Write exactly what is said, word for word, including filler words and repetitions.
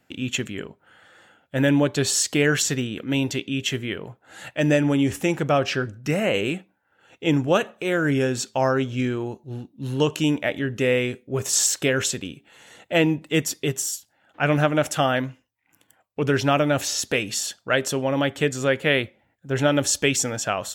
each of you? And then what does scarcity mean to each of you? And then when you think about your day, in what areas are you looking at your day with scarcity? And it's, it's, I don't have enough time, or there's not enough space, right? So one of my kids is like, hey, there's not enough space in this house.